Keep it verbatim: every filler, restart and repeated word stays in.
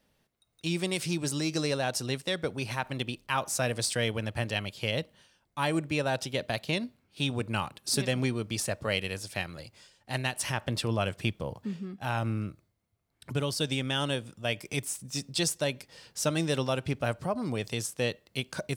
even if he was legally allowed to live there, but we happened to be outside of Australia when the pandemic hit, I would be allowed to get back in. He would not. So yeah. then we would be separated as a family. And that's happened to a lot of people. Mm-hmm. Um, but also the amount of like, it's just like something that a lot of people have problem with is that it, it